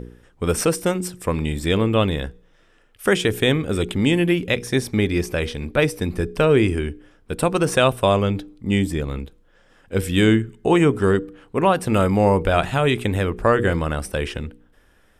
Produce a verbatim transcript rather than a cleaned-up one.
with assistance from New Zealand On Air. Fresh F M is a community access media station based in Te Tauihu, the top of the South Island, New Zealand. If you or your group would like to know more about how you can have a program on our station,